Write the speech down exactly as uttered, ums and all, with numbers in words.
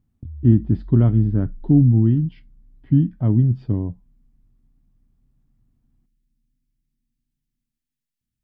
et était scolarisé à Cowbridge puis à Windsor.